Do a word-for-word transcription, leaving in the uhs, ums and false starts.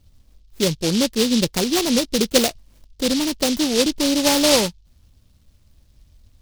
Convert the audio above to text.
என் பொண்ணுக்கு இந்த கல்யாணமே பிடிக்கல. திருமணத்தன்று ஓடி போயிருவாளோ?